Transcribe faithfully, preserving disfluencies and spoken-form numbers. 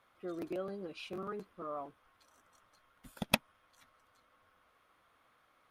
after revealing a shimmering pearl.